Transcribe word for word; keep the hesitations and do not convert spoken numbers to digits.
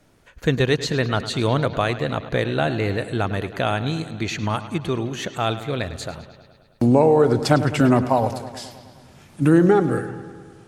F'indirizz lin-nazzjon Biden appella lill-Amerikani biex ma jidurux għal vjolenza. Lower the temperature in our politics. And to remember